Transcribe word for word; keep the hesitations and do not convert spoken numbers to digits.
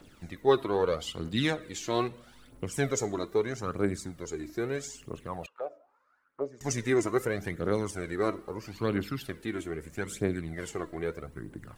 veinticuatro horas al día y son los centros ambulatorios, en la red de distintas ediciones, los que llamamos C A D, los dispositivos de referencia encargados de derivar a los usuarios susceptibles de beneficiarse del ingreso a la comunidad terapéutica.